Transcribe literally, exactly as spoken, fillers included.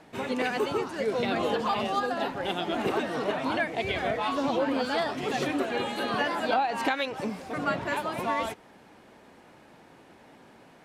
You know, I think it's a almost the highest celebrity. You know, okay, yeah. Oh, it's coming. From my personal experience.